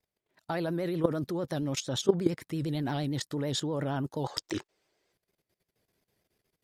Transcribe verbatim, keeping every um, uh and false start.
Aila Meriluodon tuotannossa subjektiivinen aines tulee suoraan kohti.